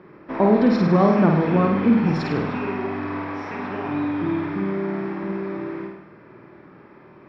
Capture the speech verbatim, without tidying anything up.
Oldest world number one in history.